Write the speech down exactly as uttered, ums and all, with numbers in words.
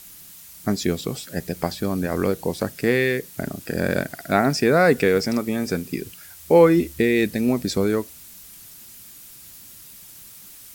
ansiosos, este espacio donde hablo de cosas que, bueno, que dan ansiedad y que a veces no tienen sentido. Hoy eh, tengo un episodio